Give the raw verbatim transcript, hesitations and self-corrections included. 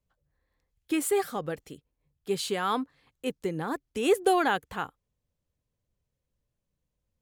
کسے خبر تھی کہ شیام اتنا تیز دوڑاک تھا؟